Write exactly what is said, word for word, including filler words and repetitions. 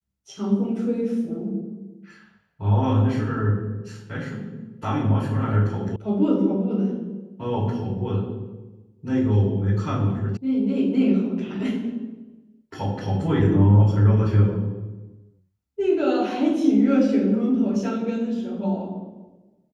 强风吹拂。哦，那是，哎，是打羽毛球的还是跑步的？跑步的，跑步的。哦，跑步的，那个我没看过，是那那那个好看。跑跑步也能很热血吗？那个还挺热血的，他们跑箱根的时候。